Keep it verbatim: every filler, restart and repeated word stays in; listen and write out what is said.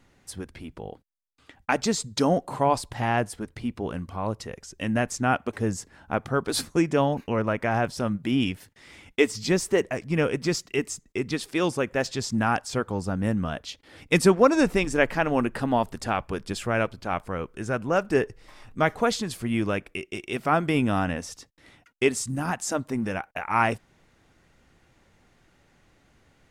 with people. I just don't cross paths with people in politics. And that's not because I purposefully don't or like I have some beef. It's just that, you know, it just it's it just feels like that's just not circles I'm in much. And so one of the things that I kind of want to come off the top with, just right off the top rope, is I'd love to, my question is for you, like, if I'm being honest, it's not something that I, I